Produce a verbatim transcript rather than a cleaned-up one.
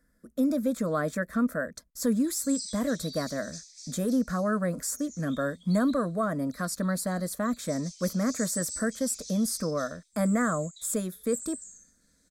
Individualize your comfort so you sleep better together. J D Power ranks Sleep Number number one in customer satisfaction with mattresses purchased in-store. And now, save fifty percent